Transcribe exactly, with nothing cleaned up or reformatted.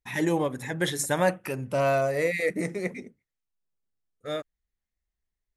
حلو، ما بتحبش السمك انت؟ ايه؟